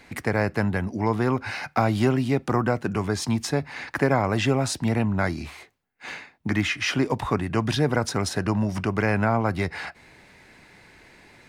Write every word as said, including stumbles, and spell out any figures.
které ten den ulovil, a jel je prodat do vesnice, která ležela směrem na jih. Když šly obchody dobře, vracel se domů v dobré náladě